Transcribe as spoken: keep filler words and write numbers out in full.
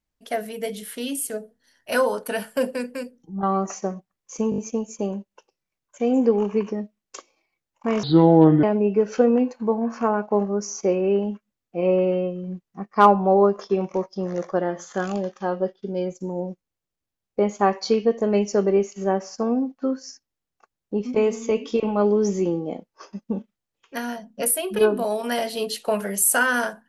que a vida é difícil, é outra. Nossa, sim, sim, sim, sem dúvida. Mas, olha, amiga, foi muito bom falar com você. É, acalmou aqui um pouquinho meu coração. Eu estava aqui mesmo pensativa também sobre esses assuntos e fez Uhum. aqui uma luzinha. Ah, é sempre Eu- bom, né, a gente conversar.